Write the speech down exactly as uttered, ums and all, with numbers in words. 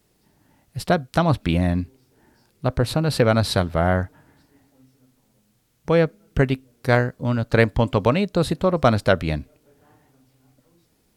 Está, estamos bien. Las personas se van a salvar. Voy a predicar unos tres puntos bonitos y todos van a estar bien.